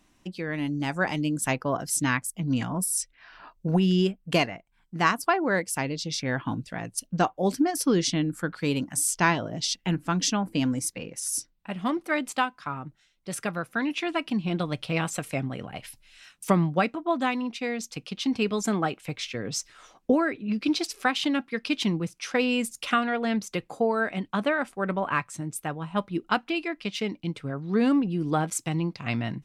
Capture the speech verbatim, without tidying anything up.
Like you're in a never-ending cycle of snacks and meals. We get it. That's why we're excited to share Home Threads, the ultimate solution for creating a stylish and functional family space. At home threads dot com, discover furniture that can handle the chaos of family life. From wipeable dining chairs to kitchen tables and light fixtures. Or you can just freshen up your kitchen with trays, counter lamps, decor, and other affordable accents that will help you update your kitchen into a room you love spending time in.